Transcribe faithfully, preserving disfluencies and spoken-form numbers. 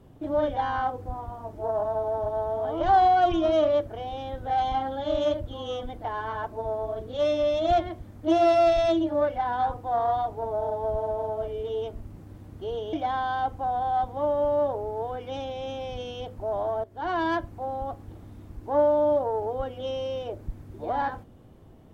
Воює при великім таборі, кінь гуляв по волі, кінь гуляв по волі, козак по волі.